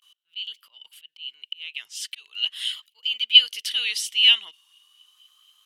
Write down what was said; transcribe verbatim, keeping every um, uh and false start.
villkor och för din egen skull. Och Indie Beauty tror ju stenhårt